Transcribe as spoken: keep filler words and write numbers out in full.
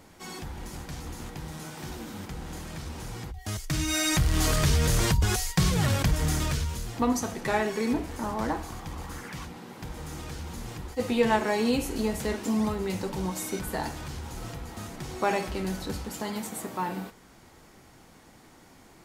Vamos a aplicar el rímel ahora. Cepillo la raíz y hacer un movimiento como zigzag para que nuestras pestañas se separen.